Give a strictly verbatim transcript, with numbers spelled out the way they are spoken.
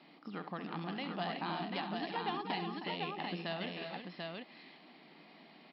because we're recording on Monday, but um, yeah, this is my Valentine's Day episode. episode.